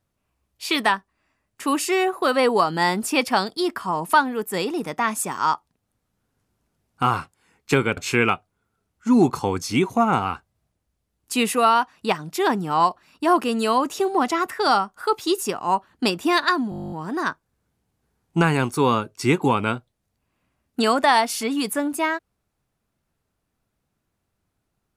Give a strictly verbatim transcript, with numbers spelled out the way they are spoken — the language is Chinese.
是的，厨师会为我们切成一口放入嘴里的大小。啊，这个吃了，入口即化啊！据说养这牛要给牛听莫扎特、喝啤酒、每天按摩呢。那样做结果呢？牛的食欲增加。